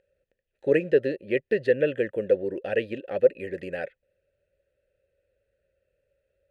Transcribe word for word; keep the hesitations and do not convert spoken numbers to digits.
குறைந்தது எட்டு ஜன்னல்கள் கொண்ட ஒரு அறையில் அவர் எழுதினார்.